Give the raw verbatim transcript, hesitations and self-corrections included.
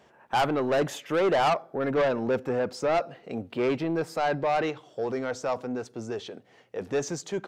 Having the legs straight out, we're gonna go ahead and lift the hips up, engaging the side body, holding ourselves in this position. If this is too